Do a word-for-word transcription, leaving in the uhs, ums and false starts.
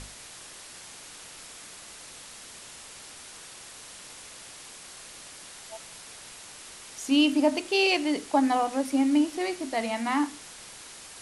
Sí, fíjate que de cuando recién me hice vegetariana